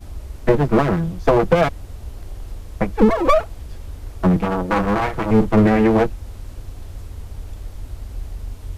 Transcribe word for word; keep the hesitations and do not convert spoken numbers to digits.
They just learn. So with that, like, I'm gonna run right when you're familiar with